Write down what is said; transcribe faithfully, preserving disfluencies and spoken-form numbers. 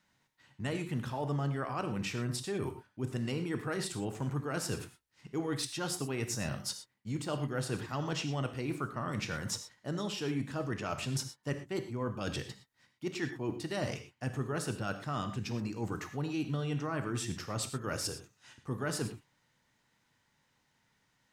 Now you can call them on your auto insurance too with the Name Your Price tool from Progressive. It works just the way it sounds. You tell Progressive how much you want to pay for car insurance, and they'll show you coverage options that fit your budget. Get your quote today at Progressive dot com to join the over twenty-eight million drivers who trust Progressive. Progressive.